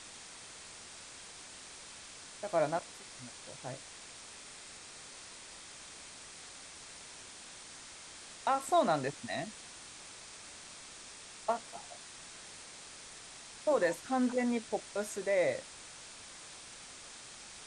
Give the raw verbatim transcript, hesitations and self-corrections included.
だからな、はい。あ、そうなんですね。あ、そうです。完全にポップスで、